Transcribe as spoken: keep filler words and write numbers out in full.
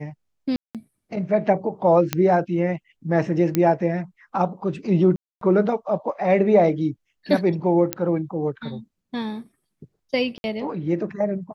हैं. इनफैक्ट आपको कॉल्स भी आती हैं, मैसेजेस भी आते हैं. आप कुछ यूट्यूब खोलो तो आपको ऐड भी आएगी कि आप इनको वोट करो, इनको वोट करो. हाँ हाँ, सही कह रहे हो. तो ये तो खैर उनको